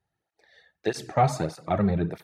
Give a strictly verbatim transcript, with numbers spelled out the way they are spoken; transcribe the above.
This process automated the